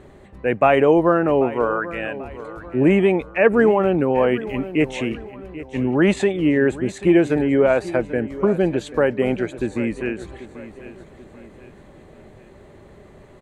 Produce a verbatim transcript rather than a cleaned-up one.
They bite over and over again, leaving everyone annoyed and itchy. In recent years, mosquitoes in the U S have been proven to spread dangerous diseases.